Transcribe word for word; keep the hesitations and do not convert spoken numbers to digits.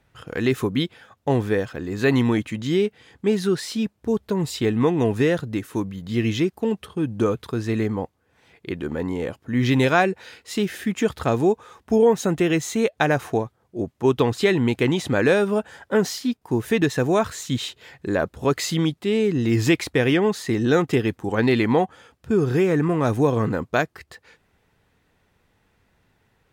les phobies envers les animaux étudiés, mais aussi potentiellement envers des phobies dirigées contre d'autres éléments. Et de manière plus générale, ces futurs travaux pourront s'intéresser à la fois aux potentiels mécanismes à l'œuvre, ainsi qu'au fait de savoir si la proximité, les expériences et l'intérêt pour un élément peut réellement avoir un impact